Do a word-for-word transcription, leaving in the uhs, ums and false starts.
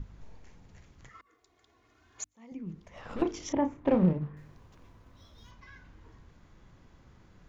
салют хочешь растрою